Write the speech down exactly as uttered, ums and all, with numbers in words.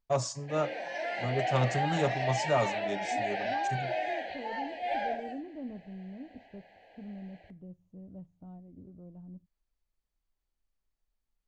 aslında böyle tanıtımının yapılması lazım diye düşünüyorum. Çünkü Karadeniz pidelerini denedin mi? İşte sürmene pidesi vesaire gibi böyle hani